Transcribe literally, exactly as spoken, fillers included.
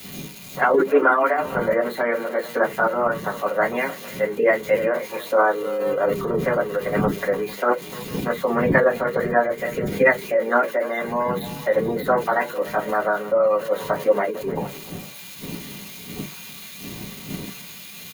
A última hora, cuando ya nos habíamos desplazado hasta Jordania del día anterior, justo al, al cruce, cuando lo tenemos previsto, nos comunican las autoridades egipcias que no tenemos permiso para cruzar nadando su espacio marítimo.